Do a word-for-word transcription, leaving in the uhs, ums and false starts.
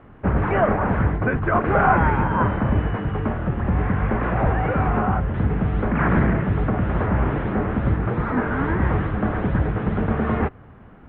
Sit your back!